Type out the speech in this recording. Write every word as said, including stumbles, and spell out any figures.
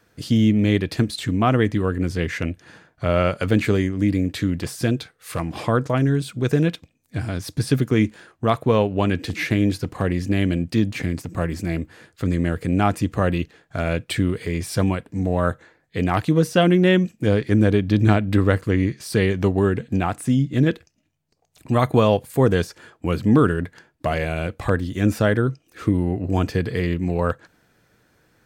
he made attempts to moderate the organization, uh, eventually leading to dissent from hardliners within it. Uh, specifically, Rockwell wanted to change the party's name and did change the party's name from the American Nazi Party uh, to a somewhat more innocuous sounding name uh, in that it did not directly say the word Nazi in it. Rockwell, for this, was murdered by a party insider who wanted a more